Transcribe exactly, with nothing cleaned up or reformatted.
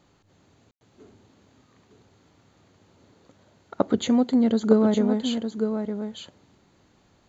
а почему ты не разговариваешь